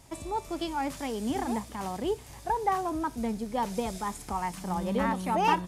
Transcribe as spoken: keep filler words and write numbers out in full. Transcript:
Smooth cooking oil tray ini rendah kalori, rendah lemak dan juga bebas kolesterol. Jadi untuk shopper